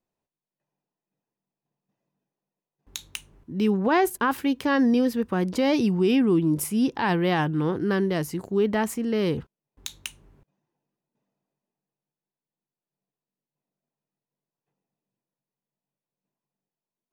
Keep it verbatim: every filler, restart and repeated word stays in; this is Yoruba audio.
The West African Newspaper jẹ́ ìwé ìròyìn tí ààrẹ àná Nnamdi Azikiwe dá sílẹ̀.